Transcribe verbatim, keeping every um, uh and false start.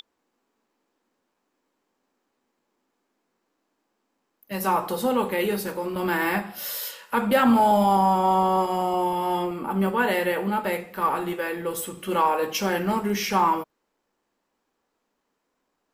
Esatto, solo che io secondo me abbiamo, a mio parere, una pecca a livello strutturale, cioè non riusciamo